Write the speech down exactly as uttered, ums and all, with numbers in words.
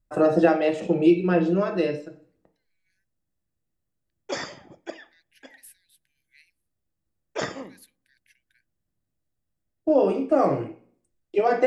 A França já mexe comigo, imagina uma dessa. Pô, então, eu até